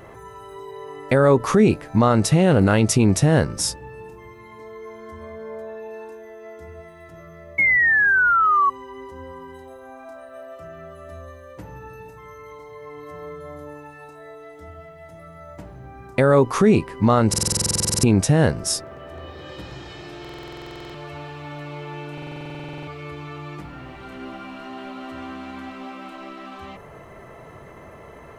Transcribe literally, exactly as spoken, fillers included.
Arrow Creek, Montana, nineteen tens. Arrow Creek, Montana, nineteen tens.